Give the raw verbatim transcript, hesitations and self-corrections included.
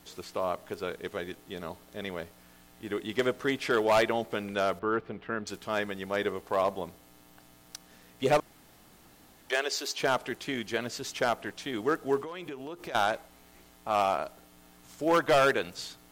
to stop because I, if I, you know, anyway, you do, you give a preacher a wide open uh, berth in terms of time, and you might have a problem. If you have Genesis chapter two, Genesis chapter two, we're we're going to look at uh, four gardens